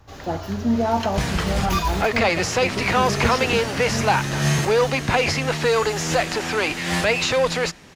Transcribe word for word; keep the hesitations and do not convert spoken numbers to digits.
Okay, the safety car's coming in this lap. We'll be pacing the field in sector three. Make sure to